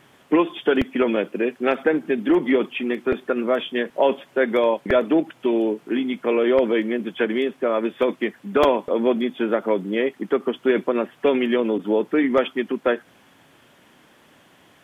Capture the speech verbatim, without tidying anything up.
plus cztery kilometry. Następny drugi odcinek to jest ten właśnie od tego wiaduktu linii kolejowej między Czerwińskiem a Wysokie do obwodnicy zachodniej i to kosztuje ponad sto milionów złotych i właśnie tutaj